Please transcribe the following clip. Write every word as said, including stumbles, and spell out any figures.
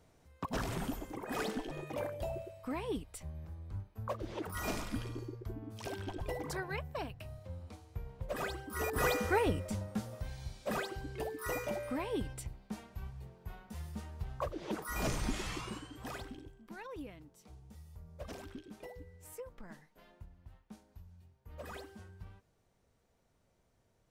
Great! Terrific! Great! Great! Brilliant! Super!